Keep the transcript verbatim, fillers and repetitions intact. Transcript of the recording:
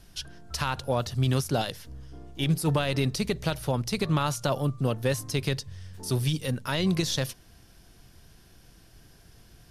Tatort live. Ebenso bei den Ticketplattformen Ticketmaster und Nordwest Ticket sowie in allen Geschäften